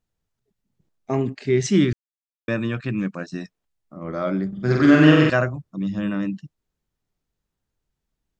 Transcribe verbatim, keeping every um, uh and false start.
Aunque sí, el primer niño que me parece adorable. Pues el primer niño que cargo, a mí genuinamente.